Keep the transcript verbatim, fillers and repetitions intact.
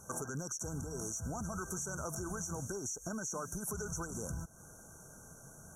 For the next ten days, one hundred percent of the original base M S R P for their trade-in.